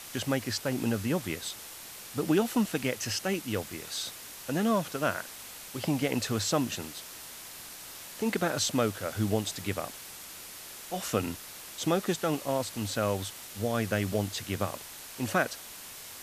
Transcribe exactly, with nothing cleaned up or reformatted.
just make a statement of the obvious. But we often forget to state the obvious, and then after that, we can get into assumptions. Think about a smoker who wants to give up. Often, smokers don't ask themselves why they want to give up. In fact,